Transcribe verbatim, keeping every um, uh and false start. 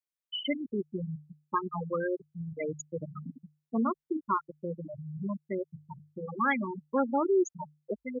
shouldn't be given by a word in race to the money. The most key officers in the North Carolina or voters have different